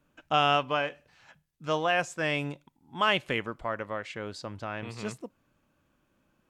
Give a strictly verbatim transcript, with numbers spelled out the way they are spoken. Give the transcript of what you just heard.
Uh, but the last thing, my favorite part of our show sometimes, mm-hmm. just the